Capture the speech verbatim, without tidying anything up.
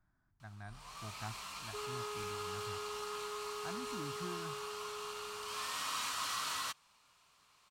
ดังนั้นโฟกัสและเลือกดีๆนะครับอันที่สี่คือ